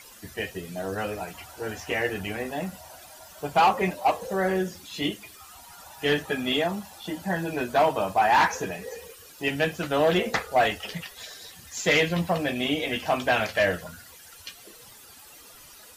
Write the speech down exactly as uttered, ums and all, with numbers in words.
two fifty, and they're really like really scared to do anything. The Falcon up throws Sheik, goes to Neum. Sheik turns into Zelda by accident. The invincibility like saves him from the knee, and he comes down and fares him.